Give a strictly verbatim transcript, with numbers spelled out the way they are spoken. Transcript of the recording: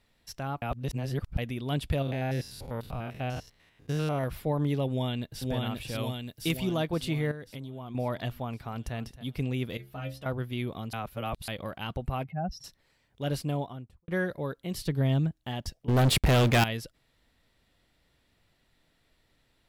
stop out this by the Lunch Pail Guys or podcast. This is our Formula One spin-off show. One, if you one, like what you one, hear and you want more F one content, you can leave a five-star review on Spotify or Apple Podcasts. Let us know on Twitter or Instagram at Lunch Pail Guys.